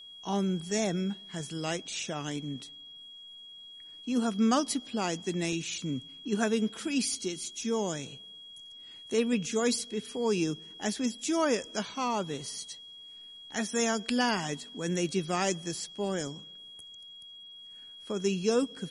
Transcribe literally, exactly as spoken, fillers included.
On them has light shined. You have multiplied the nation. You have increased its joy. They rejoice before you as with joy at the harvest, as they are glad when they divide the spoil. For the yoke of